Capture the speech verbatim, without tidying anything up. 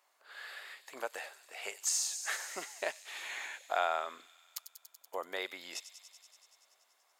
Think about the, the hits. um, or maybe you